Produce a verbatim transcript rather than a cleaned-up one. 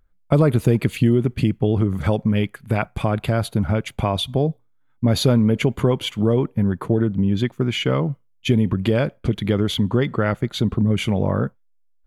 I'd like to thank a few of the people who've helped make That Podcast in Hutch possible. My son Mitchell Probst wrote and recorded the music for the show. Jenny Brigette put together some great graphics and promotional art.